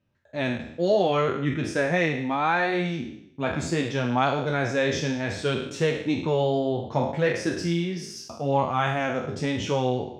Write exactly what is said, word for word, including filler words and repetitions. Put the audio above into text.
And, or you could say, hey, my, like you said, Jim, my organization has certain technical complexities, or I have a potential